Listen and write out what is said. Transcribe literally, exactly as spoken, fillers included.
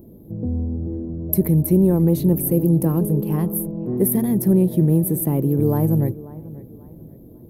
To continue our mission of saving dogs and cats, the San Antonio Humane Society relies on our